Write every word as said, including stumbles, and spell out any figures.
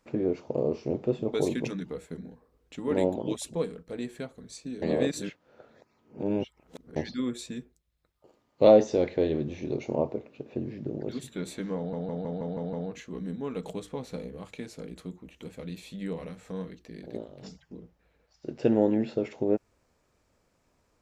Puis, euh, je crois, je suis même pas sûr pour le Basket, coup. j'en ai pas fait moi. Tu vois, les Non, moi non gros plus. sports, ils veulent pas les faire comme si. Il y Ouais, avait ce je- Hmm, pense. judo aussi. Ah oui, c'est vrai qu'il y avait du judo, je me rappelle. J'avais fait du judo moi Judo, aussi. c'était assez marrant, tu vois. Mais moi, la cross sport, ça avait marqué, ça, les trucs où tu dois faire les figures à la fin avec tes, tes Ouais, copains et tout. c'était tellement nul ça, je trouvais.